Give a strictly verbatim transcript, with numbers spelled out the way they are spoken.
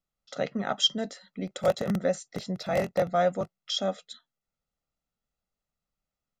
Streckenabschnitt liegt heute im westlichen Teil der Woiwodschaft.